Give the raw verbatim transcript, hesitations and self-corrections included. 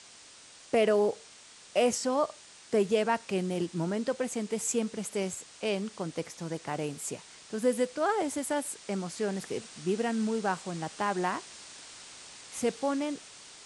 pero eso te lleva a que en el momento presente siempre estés en contexto de carencia. Entonces, de todas esas emociones que vibran muy bajo en la tabla, se ponen